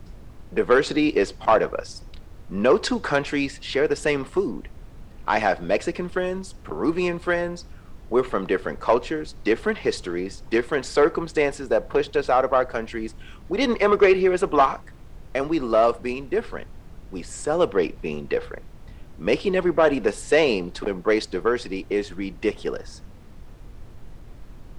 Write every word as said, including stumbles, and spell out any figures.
Diversity is part of us. No two countries share the same food. I have Mexican friends, Peruvian friends. We're from different cultures, different histories, different circumstances that pushed us out of our countries. We didn't immigrate here as a block, and we love being different. We celebrate being different. Making everybody the same to embrace diversity is ridiculous.